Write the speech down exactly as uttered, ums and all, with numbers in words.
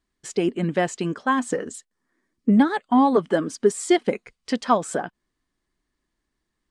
estate investing classes, not all of them specific to Tulsa.